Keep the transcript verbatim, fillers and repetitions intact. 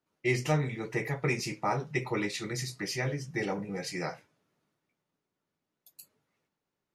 Es la biblioteca principal de colecciones especiales de la universidad.